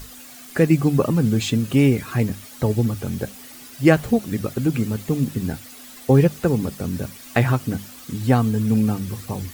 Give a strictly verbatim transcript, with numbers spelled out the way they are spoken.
ꯀꯔꯤꯒꯨꯝꯕ ꯑꯃ ꯂꯣꯏꯁꯤꯟꯒꯦ ꯍꯥꯏꯅ ꯇꯧꯕ ꯃꯇꯝꯗ ꯌꯥꯊꯣꯛꯂꯤꯕ ꯑꯗꯨꯒꯤ ꯃꯇꯨꯡ ꯏꯟꯅ ꯑꯣꯏꯔꯛꯇꯕ ꯃꯇꯝꯗ ꯑꯩꯍꯥꯛꯅ ꯌꯥꯝꯅ ꯅꯨꯡꯅꯥꯡꯕ ꯐꯥꯎꯏ ꯫